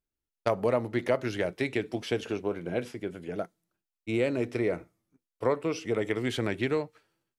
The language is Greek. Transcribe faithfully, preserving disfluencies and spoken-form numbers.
Θα μπορεί να μου πει κάποιος γιατί και πού ξέρεις ποιος μπορεί να έρθει και τέτοια. Αλλά η ένα ή τρία πρώτος για να κερδίσει ένα γύρο